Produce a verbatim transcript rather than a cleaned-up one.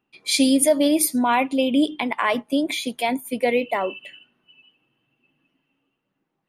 She's a very smart lady and I think she can figure it out.